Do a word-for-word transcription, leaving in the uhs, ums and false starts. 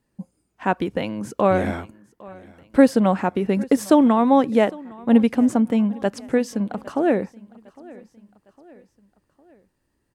happy things or yeah. personal happy things. It's so normal, yet when it becomes something that's person of color,